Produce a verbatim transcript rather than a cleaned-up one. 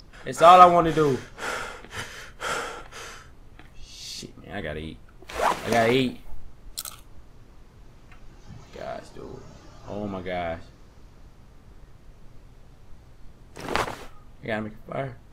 It's all I want to do. Shit, man, I gotta eat. I gotta eat. Gosh, dude. Oh my gosh. I gotta make a fire.